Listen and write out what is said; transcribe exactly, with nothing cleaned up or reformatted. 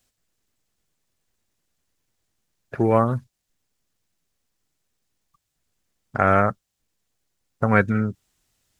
Thua. Ờ, xong rồi